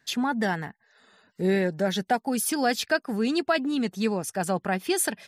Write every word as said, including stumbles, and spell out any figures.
чемодана. «Э, даже такой силач, как вы, не поднимет его», — сказал профессор